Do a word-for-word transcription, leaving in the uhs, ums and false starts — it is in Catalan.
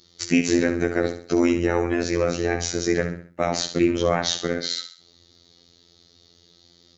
Els dits eren de cartó i llaunes i les llances eren pals prims o aspres.